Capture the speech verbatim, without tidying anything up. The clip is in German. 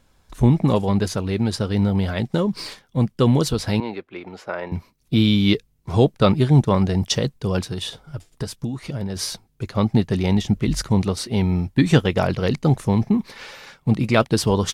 gefunden, aber an das Erlebnis erinnere ich mich heute noch. Und da muss was hängen geblieben sein. Ich habe dann irgendwann den Cetto, also das Buch eines bekannten italienischen Pilzkundlers, im Bücherregal der Eltern gefunden. Und ich glaube, das war der